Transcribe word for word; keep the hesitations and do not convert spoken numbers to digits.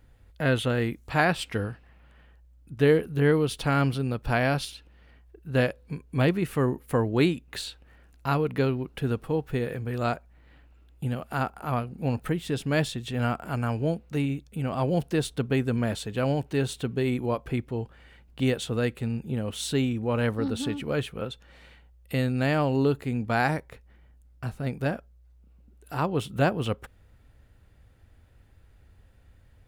as a pastor, there there was times in the past that maybe for, for weeks I would go to the pulpit and be like, you know, I, I want to preach this message, and I and I want the you know I want this to be the message. I want this to be what people get, so they can you know see whatever mm-hmm. the situation was. And now looking back, I think that I was that was a